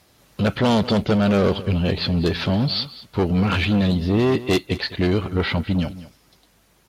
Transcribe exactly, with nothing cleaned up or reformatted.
La plante entame alors une réaction de défense pour marginaliser et exclure le champignon.